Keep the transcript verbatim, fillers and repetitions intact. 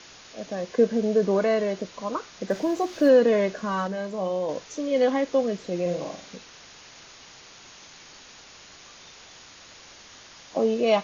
맞아요. 그 밴드 노래를 듣거나 이제 콘서트를 가면서 취미를 활동을 즐기는 것 네. 같아요. 어, 이게